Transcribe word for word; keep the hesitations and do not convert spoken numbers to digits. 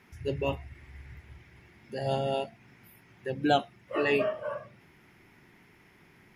the back, the the black plate.